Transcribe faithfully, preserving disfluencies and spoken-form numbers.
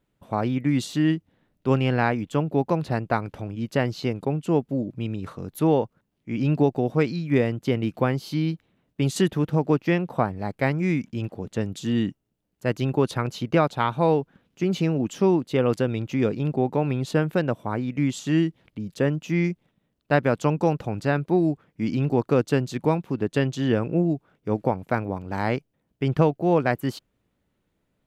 华裔律师，多年来与中国共产党统一战线工作部秘密合作，与英国国会议员建立关系，并试图透过捐款来干预英国政治。在经过长期调查后，军情五处揭露这名具有英国公民身份的华裔律师李珍居，代表中共统战部与英国各政治光谱的政治人物有广泛往来，并透过来自